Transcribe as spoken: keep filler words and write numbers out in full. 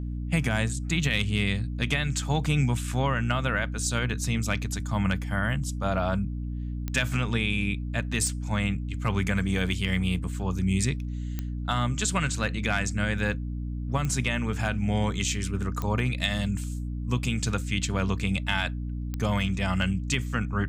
Hey guys, D J here, again talking before another episode. It seems like it's a common occurrence, but uh, definitely at this point you're probably going to be overhearing me before the music. Um, just wanted to let you guys know that once again we've had more issues with recording, and f- looking to the future we're looking at going down a different route